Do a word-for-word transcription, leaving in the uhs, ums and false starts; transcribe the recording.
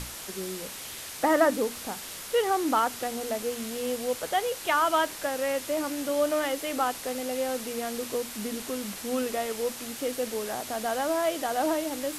गई है। पहला जोक था। फिर हम बात करने लगे, ये वो पता नहीं क्या बात कर रहे थे, हम दोनों ऐसे ही बात करने लगे और दिव्यांशु को बिल्कुल भूल गए। वो पीछे से बोल रहा था, दादा भाई दादा भाई हमने